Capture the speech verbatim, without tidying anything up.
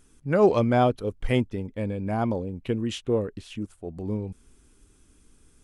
No amount of painting and enameling can restore its youthful bloom.